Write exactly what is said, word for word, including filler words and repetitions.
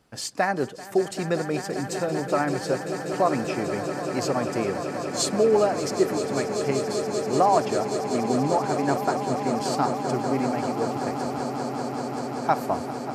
A standard forty millimeter internal diameter plumbing tubing is ideal. Smaller, it's difficult to make pigs. Larger, you will not have enough vacuum clean suck to really make it work effectively. Have fun.